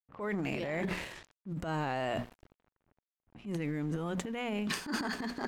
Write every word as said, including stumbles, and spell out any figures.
coordinator, yeah. but he's a Groomzilla today.